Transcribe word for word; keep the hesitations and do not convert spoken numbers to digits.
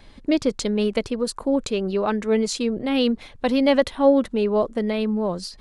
admitted to me that he was courting you under an assumed name, but he never told me what the name was.